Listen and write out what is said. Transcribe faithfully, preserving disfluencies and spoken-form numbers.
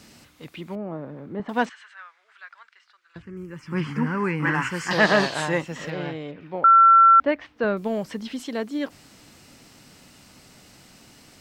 Et puis bon, heu, mais ça va, ça ça ça ouvre la grande question de la féminisation Oui, du tout. ah oui, hein, Voilà. ça c'est vrai, ah, ça c'est vrai. Et bon, texte, bon, c'est difficile à dire